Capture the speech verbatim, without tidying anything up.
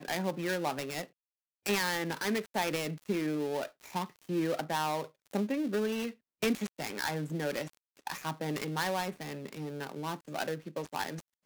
I hope you're loving it. And I'm excited to talk to you about something really interesting I've noticed happen in my life and in lots of other people's lives.